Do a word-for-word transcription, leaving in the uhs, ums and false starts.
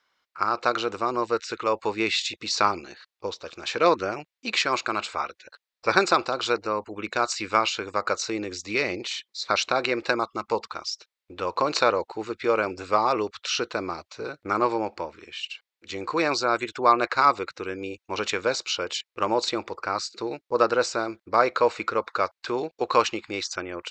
a także dwa nowe cykle opowieści pisanych, Postać na środę i Książka na czwartek. Zachęcam także do publikacji Waszych wakacyjnych zdjęć z hashtagiem temat na podcast. Do końca roku wypiorę dwa lub trzy tematy na nową opowieść. Dziękuję za wirtualne kawy, którymi możecie wesprzeć promocję podcastu pod adresem buycoffee kropka to ukośnik miejsca nieoczywiste.